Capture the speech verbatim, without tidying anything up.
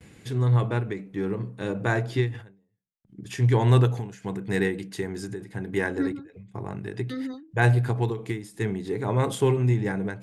Şundan haber bekliyorum. Ee, belki hani çünkü onunla da konuşmadık nereye gideceğimizi dedik. Hani bir Hı yerlere hı. gidelim falan Hı dedik. hı. Belki Kapadokya istemeyecek ama sorun değil yani ben